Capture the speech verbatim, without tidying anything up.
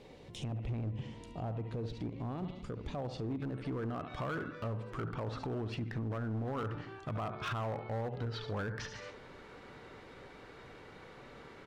campaign, uh, because beyond Propel, so even if you are not part of Propel Schools, you can learn more about how all this works.